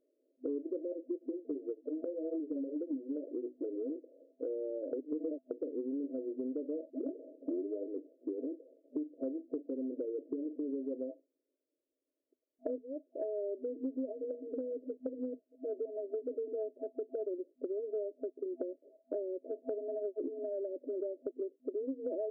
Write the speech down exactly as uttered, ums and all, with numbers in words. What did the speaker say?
Bir de belki şey söyleyecektim. Ben aynı zamanda yüzme öğretmeniyim. Öğretmenim hatta evimin havuzunda da yer vermek istiyorum. Siz havuz tasarımı da yapıyor musunuz acaba? Evet, belli bir aralarında tasarım yaptığımızda böyle tabletler oluşturuyoruz ve o şekilde tasarımları ve imalatını gerçekleştiriyoruz ve